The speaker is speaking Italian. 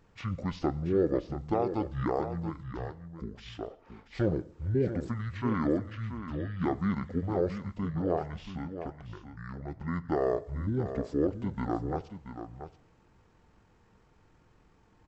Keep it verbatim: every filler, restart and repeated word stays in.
in questa nuova puntata di Anime in Corsa. Sono molto felice oggi di avere come ospite Ioannis Caninelli, un atleta molto forte della nazionale